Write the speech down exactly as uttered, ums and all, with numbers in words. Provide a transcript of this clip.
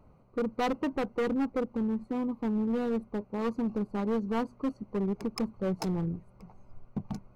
Por parte paterna pertenece a una familia de destacados empresarios vascos y políticos tradicionalistas.